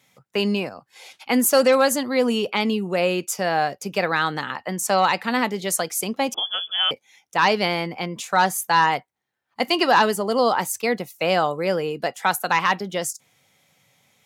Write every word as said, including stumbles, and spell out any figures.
They knew. And so there wasn't really any way to to get around that. And so I kind of had to just like sink my teeth, dive in and trust that. I think it, I was a little I scared to fail, really, but trust that I had to just